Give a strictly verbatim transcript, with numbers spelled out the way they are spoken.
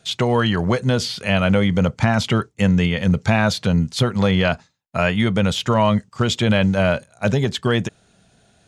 story, your witness, and I know you've been a pastor in the in the past, and certainly uh, uh, you have been a strong Christian, and uh, I think it's great that